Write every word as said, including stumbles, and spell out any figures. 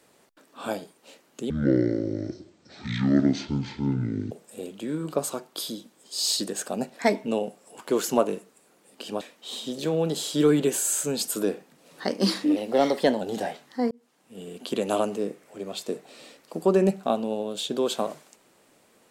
はい。で今藤原先生の、えー、龍ヶ崎市ですかね、はい、の教室まで来ました。非常に広いレッスン室で、はいえー、グランドピアノがにだい、はいえー、きれいに並んでおりまして、ここでねあの指導者